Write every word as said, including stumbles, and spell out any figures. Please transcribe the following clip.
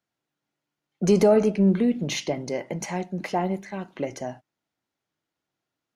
Die doldigen Blütenstände enthalten kleine Tragblätter.